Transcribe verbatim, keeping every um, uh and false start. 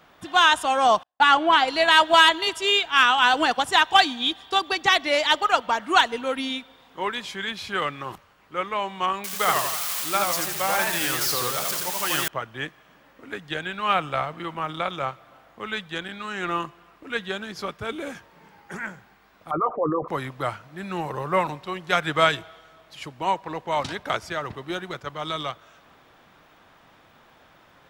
ti bá a sọ̀rọ̀ àwọn àìlera wa ní tí àwọn ẹ̀kọ́ tí a kọ́ yìí tó gbé jáde a gbọ́dọ̀ gbàdúrà lé lórí. Oríṣiríṣi ọ̀nà lọ́lọ́run máa ń gbà láti bá ènìyàn sọ̀rọ̀ láti kọ́kọ́ yẹn pàdé. Ó lè jẹ́ nínú àlá bí ó máa lálàá, ó lè jẹ́ nínú ìran, ó lè jẹ́ nínú ìsọtẹ́lẹ̀. Àlọ́pọ̀lọpọ̀ ìgbà nínú ọ̀rọ̀ Ọlọ́run tó ń jáde báyìí, ṣùgbọ́n ọ̀pọ̀lọpọ̀ àwọn oníkà sí àròpé bí ẹ̀rígbà tá bá lálàá